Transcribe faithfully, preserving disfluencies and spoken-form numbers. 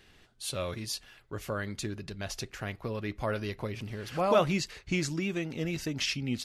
So he's referring to the domestic tranquility part of the equation here as well. Well, he's he's leaving anything she needs